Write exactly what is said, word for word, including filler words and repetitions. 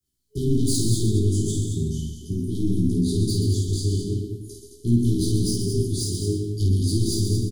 Tem de ser sobre nossos fatores, incluindo inteligência artificial, inteligência artificial, inteligência